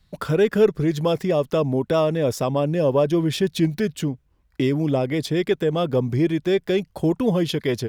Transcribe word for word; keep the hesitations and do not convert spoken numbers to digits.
હું ખરેખર ફ્રિજમાંથી આવતા મોટા અને અસામાન્ય અવાજો વિશે ચિંતિત છું. એવું લાગે છે કે તેમાં ગંભીર રીતે કંઈક ખોટું હોઈ શકે છે.